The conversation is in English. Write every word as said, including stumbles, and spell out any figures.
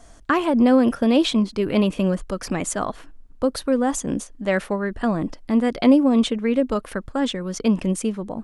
I had no inclination to do anything with books myself. Books were lessons, therefore repellent, and that anyone should read a book for pleasure was inconceivable.